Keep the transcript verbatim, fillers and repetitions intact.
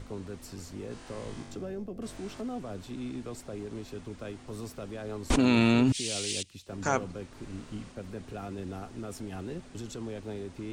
taką decyzję, to trzeba ją po prostu uszanować i rozstajemy się tutaj, pozostawiając mm. ale jakiś tam dorobek i, i pewne plany na, na zmiany. Życzę mu jak najlepiej.